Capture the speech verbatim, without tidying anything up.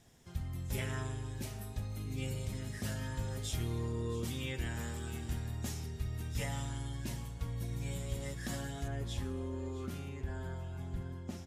Я не хочу умирать, я не хочу умирать.